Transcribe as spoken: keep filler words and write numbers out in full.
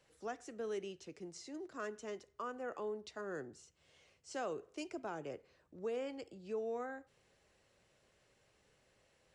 flexibility to consume content on their own terms. So think about it. When you're